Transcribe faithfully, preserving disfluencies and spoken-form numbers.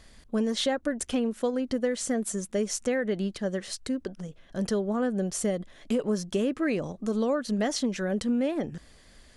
When the shepherds came fully to their senses, they stared at each other stupidly, until one of them said, "It was Gabriel, the Lord's messenger unto men."